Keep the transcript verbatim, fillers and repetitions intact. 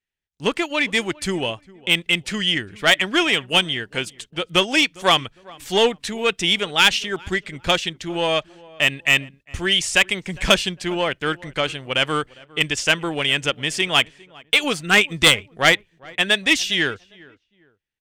Look at what he did with Tua in, in two years, right? And really in one year, because the, the leap from flow Tua to even last year pre-concussion Tua and, and pre-second concussion Tua or third concussion, whatever, in December when he ends up missing, like, it was night and day, right? And then this year,